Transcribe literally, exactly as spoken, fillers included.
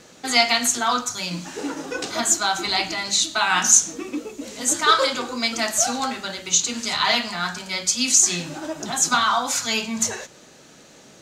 Ja ganz laut drehen. Das war vielleicht ein Spaß. Es kam eine Dokumentation über eine bestimmte Algenart in der Tiefsee. Das war aufregend.